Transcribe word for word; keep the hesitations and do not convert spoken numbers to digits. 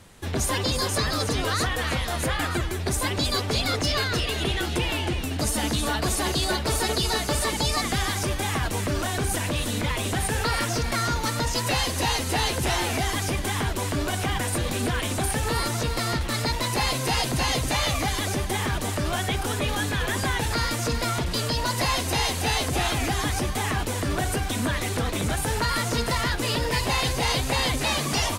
うさぎのさの字はうさぎのきの字はうさぎはうさぎはうさぎはうさぎは明日僕はうさぎになります。明日私ていていていて明日僕はカラスになります。明日あなたていていていて明日僕は猫にはならない。明日君もていていていて明日僕は月まで飛びます。明日みんなていていていて